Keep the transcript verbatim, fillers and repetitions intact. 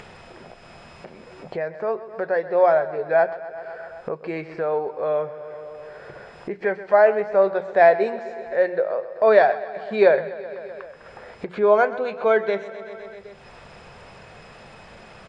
cancel, but I don't want to do that. Okay, so uh, if you're fine with all the settings, and uh, oh yeah, here, if you want to record this